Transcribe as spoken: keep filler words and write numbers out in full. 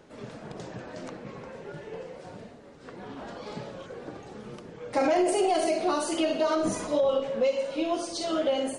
Commencing as a classical dance school with few students,